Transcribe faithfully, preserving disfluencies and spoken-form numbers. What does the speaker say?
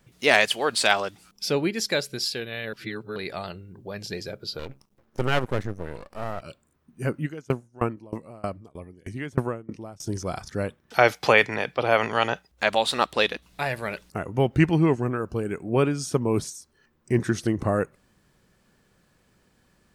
Yeah, it's word salad. So we discussed this scenario here really on Wednesday's episode. Then I have a question for you. Uh, you guys have run, uh, not Love and Days. You guys have run Last Things Last, right? I've played in it, but I haven't run it. I've also not played it. I have run it. All right. Well, people who have run it or played it, what is the most interesting part